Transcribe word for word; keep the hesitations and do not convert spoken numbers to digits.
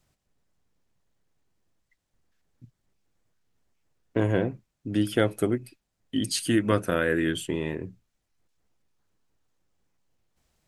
Aha. Bir iki haftalık içki batağı diyorsun yani.